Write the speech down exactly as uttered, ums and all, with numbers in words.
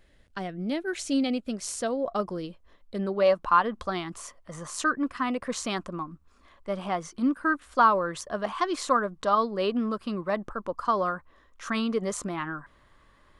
I have never seen anything so ugly in the way of potted plants as a certain kind of chrysanthemum that has incurved flowers of a heavy sort of dull, laden-looking red-purple color trained in this manner.